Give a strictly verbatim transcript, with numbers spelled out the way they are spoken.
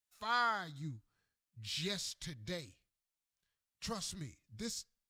fire you just today. Trust me, this